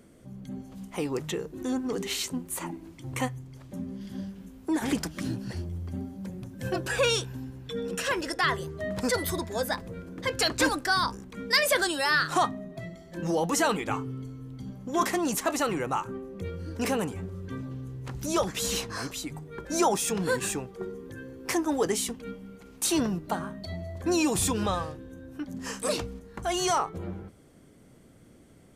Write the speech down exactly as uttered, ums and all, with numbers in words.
还有我这婀娜的身材，看哪里都比你美。呸！你看你这个大脸，这么粗的脖子，还长这么高，哪里像个女人啊？哼，我不像女的，我看你才不像女人吧？你看看你，要屁没屁股，要胸没胸，看看我的胸，挺拔。你有胸吗？哎呀！